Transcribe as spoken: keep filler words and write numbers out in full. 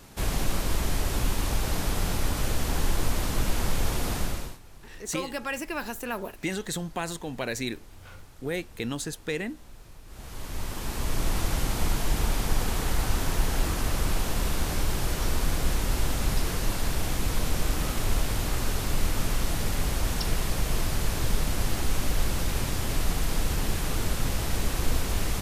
Sí, como que parece que bajaste la guardia. Pienso que son pasos como para decir, güey, que no se esperen.